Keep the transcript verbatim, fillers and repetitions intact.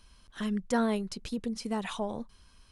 I'm dying to peep into that hole.